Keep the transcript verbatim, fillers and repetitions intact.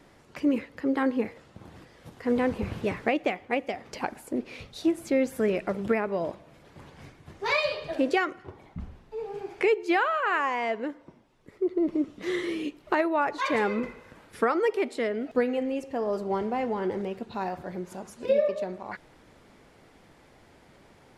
Come here, come down here. Come down here. Yeah, right there, right there. Tuxton. He is seriously a rebel. Hey, jump. Good job. I watched him from the kitchen bring in these pillows one by one and make a pile for himself so that he could jump off.